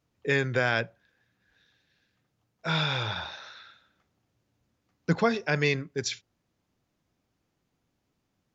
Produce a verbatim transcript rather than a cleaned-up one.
in that uh, the question, I mean, it's